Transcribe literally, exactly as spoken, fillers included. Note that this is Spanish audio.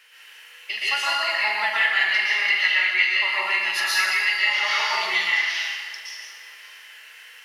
El fuego quemó permanentemente la piel joven y su sangre de rojo brillante.